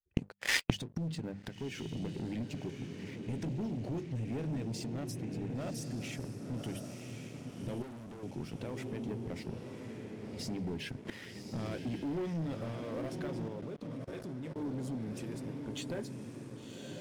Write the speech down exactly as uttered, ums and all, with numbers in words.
И что Путин это такой же великий год. И это был год, наверное, восемнадцатый-девятнадцатый еще. Ну, то есть довольно долго уже, да, уже пять лет прошло, если не больше. А, и он а, рассказывал об этом, поэтому мне было безумно интересно это почитать.